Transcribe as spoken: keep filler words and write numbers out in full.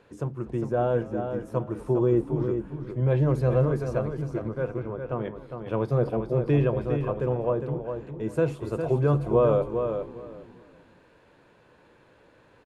des simples paysages, des, des simples forêts et tout. Je, je m'imagine dans le Seigneur des Anneaux et ça, c'est un kiff que je me fais à chaque fois. Je me dis, putain, mais j'ai l'impression d'être en comté, j'ai l'impression d'être à tel endroit et tout. Et ça, je trouve ça trop bien, tu vois.